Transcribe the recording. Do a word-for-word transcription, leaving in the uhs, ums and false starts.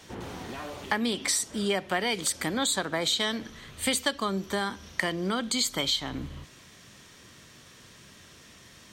Amics i aparells que no serveixen, fes-te compte que no existeixen.